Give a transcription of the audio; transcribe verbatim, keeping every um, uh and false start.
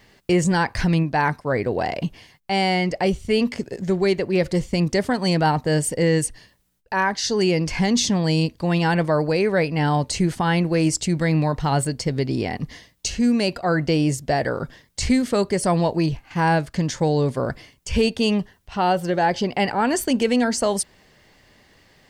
is not coming back right away. And I think the way that we have to think differently about this is actually intentionally going out of our way right now to find ways to bring more positivity in, to make our days better, to focus on what we have control over, taking positive action, and honestly giving ourselves